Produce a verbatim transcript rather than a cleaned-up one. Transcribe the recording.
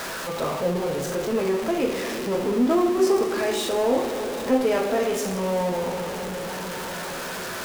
とは思うんですけど、でもやっぱり運動不足解消だとやっぱりその